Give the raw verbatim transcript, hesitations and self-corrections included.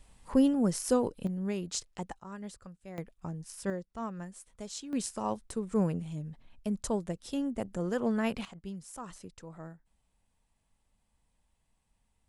Queen was so enraged at the honors conferred on Sir Thomas that she resolved to ruin him, and told the king that the little knight had been saucy to her.